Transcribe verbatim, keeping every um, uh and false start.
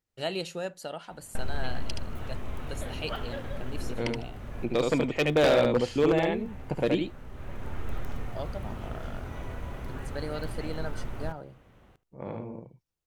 غالية شوية بصراحة، بس أنا يعني كانت تستحق يعني، كان نفسي فيها مم. يعني. انت اصلا بتحب برشلونة يعني كفريق؟ اه طبعا، آه، بالنسبة لي هو ده الفريق اللي أنا بشجعه يعني. اه.